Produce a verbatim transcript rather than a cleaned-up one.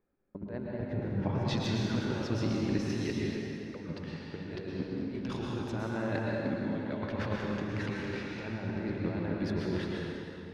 Und dann, was ist jetzt wirklich das, was sie interessiert? Und wir kochen zusammen, angefangen zu entwickeln, dann haben wir irgendwann etwas, was